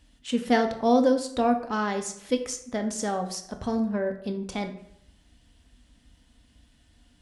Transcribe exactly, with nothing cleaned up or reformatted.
She felt all those dark eyes fix themselves upon her intent.